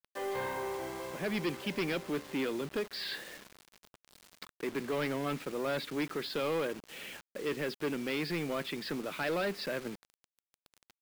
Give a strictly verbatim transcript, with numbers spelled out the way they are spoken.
Have you been keeping up with the Olympics? They've been going on for the last week or so, and it has been amazing watching some of the highlights. I haven't